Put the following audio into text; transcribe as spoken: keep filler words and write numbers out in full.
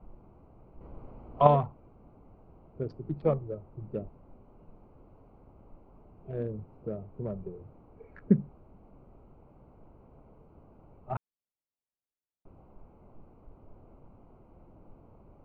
아, 그래서 비추합니다. 진짜. 예, 진짜. 그러면 안 돼요. 아,